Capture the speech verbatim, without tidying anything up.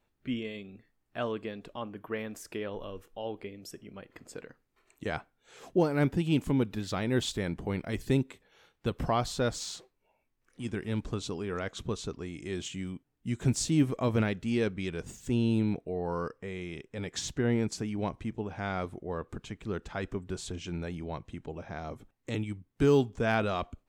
being elegant on the grand scale of all games that you might consider. Yeah. Well, and I'm thinking from a designer standpoint, I think the process, either implicitly or explicitly, is you you conceive of an idea, be it a theme or a an experience that you want people to have or a particular type of decision that you want people to have, and you build that up